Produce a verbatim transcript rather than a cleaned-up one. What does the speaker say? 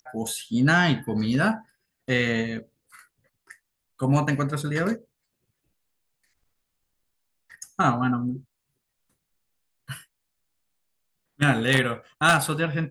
cocina y comida. Eh, ¿Cómo te encuentras el día de hoy? Ah, bueno, me alegro. Ah, sos de Argentina.